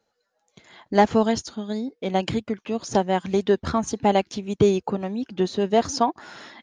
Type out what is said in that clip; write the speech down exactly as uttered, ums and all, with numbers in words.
La foresterie et l'agriculture s'avèrent les deux principales activités économiques de ce versant